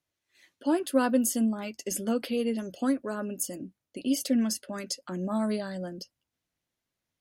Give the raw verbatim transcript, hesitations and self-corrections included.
Point Robinson Light is located on Point Robinson, the easternmost point on Maury Island.